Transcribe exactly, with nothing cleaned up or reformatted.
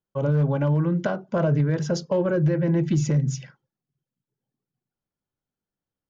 de buena voluntad para diversas obras de beneficencia.